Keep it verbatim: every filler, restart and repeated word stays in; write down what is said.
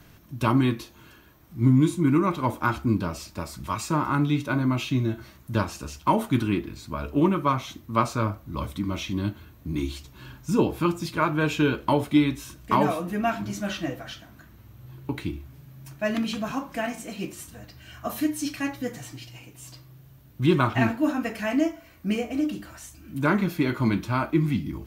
Damit müssen wir nur noch darauf achten, dass das Wasser anliegt an der Maschine, dass das aufgedreht ist, weil ohne Wasser läuft die Maschine nicht. So, vierzig Grad Wäsche, auf geht's. Genau, auf. Und wir machen diesmal Schnellwaschgang. Okay. Weil nämlich überhaupt gar nichts erhitzt wird. Auf vierzig Grad wird das nicht erhitzt. Wir machen. Ergo haben wir keine mehr Energiekosten. Danke für Ihr Kommentar im Video.